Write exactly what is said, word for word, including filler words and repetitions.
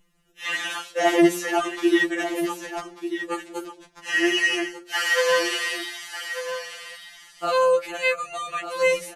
Okay, one moment, please.